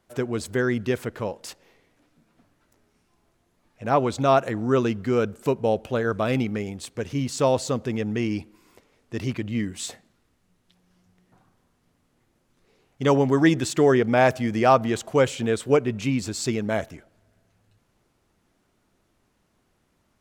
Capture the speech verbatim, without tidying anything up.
that was very difficult. And I was not a really good football player by any means, but he saw something in me that he could use. You know, when we read the story of Matthew, the obvious question is, what did Jesus see in Matthew?